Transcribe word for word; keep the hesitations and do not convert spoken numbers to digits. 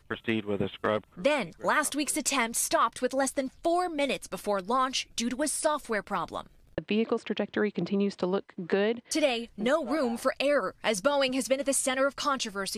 proceed with a scrub. Then, last week's attempt stopped with less than four minutes before launch due to a software problem. The vehicle's trajectory continues to look good. Today, no room for error, as Boeing has been at the center of controversy